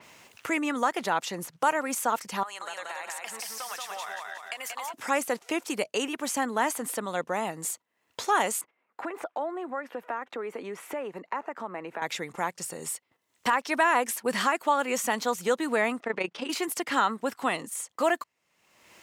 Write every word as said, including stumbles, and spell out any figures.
Premium luggage options, buttery soft Italian leather bags, and so much more. And is all priced at fifty to eighty percent less than similar brands. Plus, Quince only works with factories that use safe and ethical manufacturing practices. Pack your bags with high-quality essentials you'll be wearing for vacations to come with Quince. Go to